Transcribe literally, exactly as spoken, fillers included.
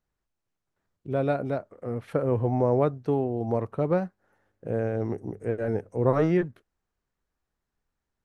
لا لا لا، ف- هم ودوا مركبة، آه، م- يعني قريب.